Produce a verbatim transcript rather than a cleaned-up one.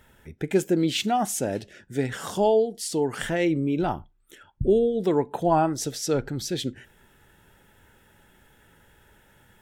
Because the Mishnah said, V'chol tzorchei milah, all the requirements of circumcision.